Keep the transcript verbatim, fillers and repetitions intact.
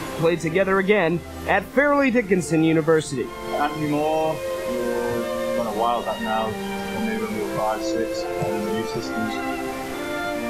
played together again at Fairleigh Dickinson University. Anthony Moore, we're on a while back now, maybe when we were five, six, and the youth systems.